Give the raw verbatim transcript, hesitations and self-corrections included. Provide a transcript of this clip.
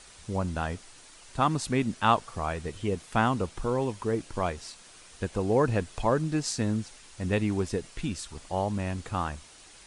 One night, Thomas made an outcry that he had found a pearl of great price, that the Lord had pardoned his sins, and that he was at peace with all mankind.